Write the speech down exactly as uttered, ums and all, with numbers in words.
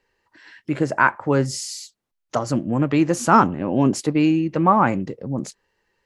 because Aquas doesn't want to be the sun. It wants to be the mind. It wants